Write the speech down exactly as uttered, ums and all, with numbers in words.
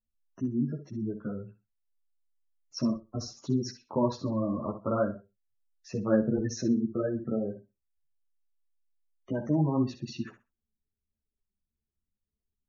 Tem muita trilha, cara. São as trilhas que costam a, a praia. Você vai atravessando de praia em praia. Tem até um nome específico.